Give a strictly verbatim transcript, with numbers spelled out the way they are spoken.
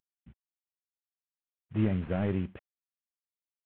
the anxiety